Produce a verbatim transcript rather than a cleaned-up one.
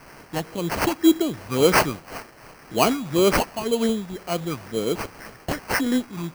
the consecutive verses, one verse following the other verse, actually